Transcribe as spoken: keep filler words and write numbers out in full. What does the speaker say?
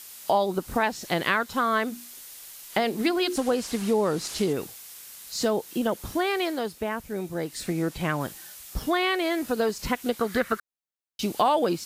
all the press and our time. And really, it's a waste of yours, too. So, you know, plan in those bathroom breaks for your talent. Plan in for those technical difficulties you always